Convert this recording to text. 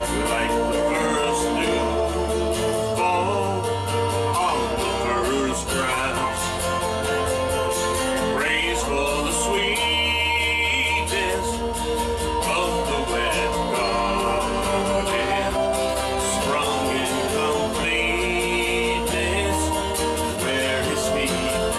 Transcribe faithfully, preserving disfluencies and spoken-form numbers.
Like the first new fall on the first grass. Praise for the sweetness of the wet garden, sprung in completeness where his feet